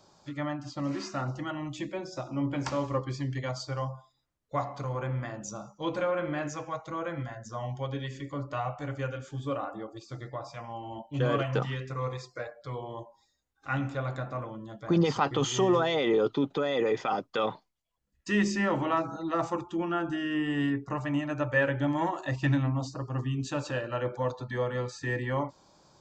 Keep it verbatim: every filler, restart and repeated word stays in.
Praticamente sono distanti, ma non ci pensa- non pensavo proprio si impiegassero quattro ore e mezza, o tre ore e mezza, quattro ore e mezza. Ho un po' di difficoltà per via del fuso orario, visto che qua siamo un'ora Certo. indietro rispetto anche alla Catalogna, Quindi hai penso. fatto solo Quindi aereo, tutto aereo hai fatto? sì, sì, ho vola- la fortuna di provenire da Bergamo e che nella nostra provincia c'è l'aeroporto di Orio al Serio